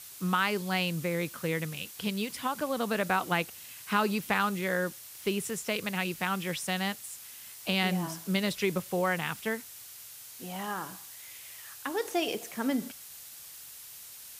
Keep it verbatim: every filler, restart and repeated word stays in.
my lane very clear to me. Can you talk a little bit about like how you found your thesis statement, how you found your sentence, and yeah. ministry before and after? Yeah. I would say it's come in